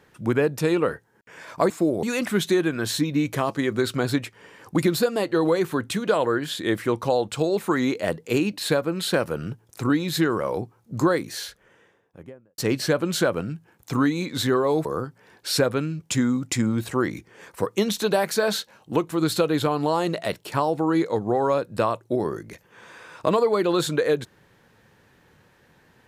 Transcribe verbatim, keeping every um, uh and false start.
with Ed Taylor. Are you interested in a C D copy of this message? We can send that your way for two dollars if you'll call toll-free at eight seven seven, three zero, GRACE. Again, that's eight seven seven, three zero four, seven two two three. For instant access, look for the studies online at calvary aurora dot org. Another way to listen to Ed